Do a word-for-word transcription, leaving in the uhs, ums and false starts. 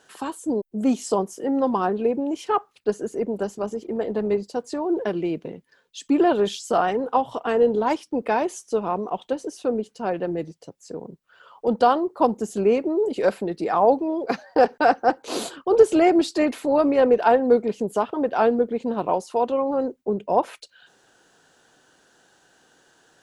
fassen, wie ich sonst im normalen Leben nicht habe. Das ist eben das, was ich immer in der Meditation erlebe. Spielerisch sein, auch einen leichten Geist zu haben, auch das ist für mich Teil der Meditation. Und dann kommt das Leben, ich öffne die Augen und das Leben steht vor mir mit allen möglichen Sachen, mit allen möglichen Herausforderungen und oft